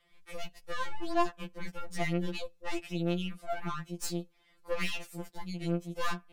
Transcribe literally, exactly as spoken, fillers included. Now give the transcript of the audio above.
Effettuabile e presunzionibile dai crimini informatici, come il furto di identità.